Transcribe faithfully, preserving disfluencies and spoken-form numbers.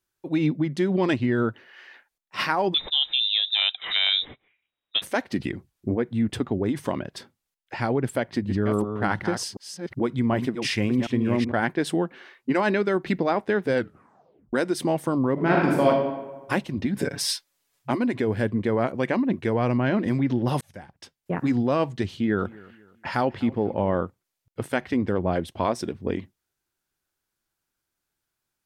We we do want to hear how it affected you, what you took away from it, how it affected your practice, what you might have changed in your own practice. Or, you know, I know there are people out there that read the Small Firm Roadmap and thought, I can do this. I'm going to go ahead and go out, like I'm going to go out on my own. And we love that. Yeah. We love to hear how people are affecting their lives positively.